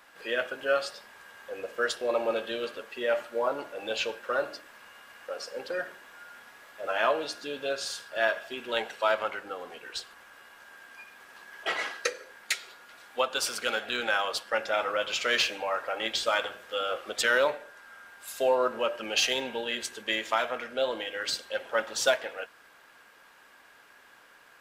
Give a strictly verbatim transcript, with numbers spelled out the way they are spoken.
P F adjust, and the first one I'm going to do is the P F one initial print. Press enter, and I always do this at feed length five hundred millimeters. What this is going to do now is print out a registration mark on each side of the material, forward what the machine believes to be five hundred millimeters, and print a second registration.